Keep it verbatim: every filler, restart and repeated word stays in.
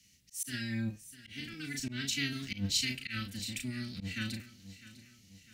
So head over to my channel and check out the tutorial on how to